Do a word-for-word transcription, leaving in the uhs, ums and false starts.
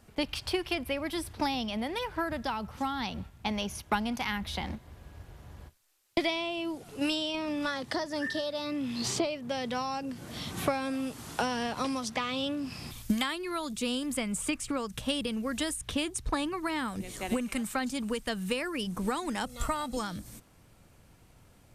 The two kids, they were just playing, and then they heard a dog crying, and they sprung into action. Today, me and my cousin Kaden saved the dog from uh, almost dying. Nine-year-old James and six-year-old Kaden were just kids playing around when confronted with a very grown-up problem.